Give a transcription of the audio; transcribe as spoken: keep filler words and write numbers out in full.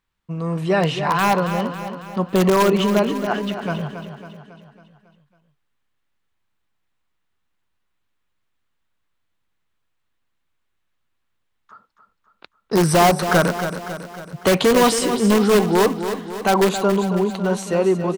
Não viajaram, né? Não perdeu a originalidade, cara. Exato, cara. Até quem não, assi- não jogou, tá gostando muito da série,